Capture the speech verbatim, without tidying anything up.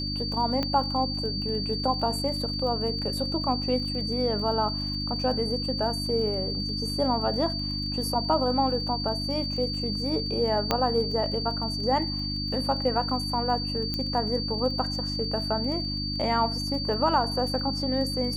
tu te rends même pas compte du, du temps passé, surtout avec, surtout quand tu étudies, voilà, quand tu as des études assez difficiles, on va dire, tu sens pas vraiment le temps passer, tu étudies et euh, voilà, les, les vacances viennent. Une fois que les vacances sont là, tu quittes ta ville pour repartir chez ta famille et ensuite, voilà, ça, ça continue, c'est une